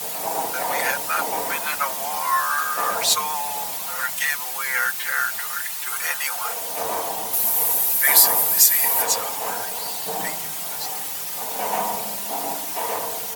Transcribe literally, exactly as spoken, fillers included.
Then we had not been in a war or sold or gave away our territory to anyone. Basically, see, that's how it works.